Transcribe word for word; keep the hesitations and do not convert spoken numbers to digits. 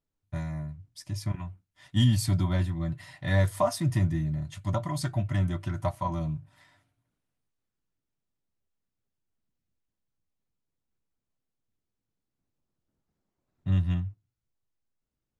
É, esqueci o nome. Isso, do Bad Bunny. É fácil entender, né? Tipo, dá pra você compreender o que ele tá falando. Uhum.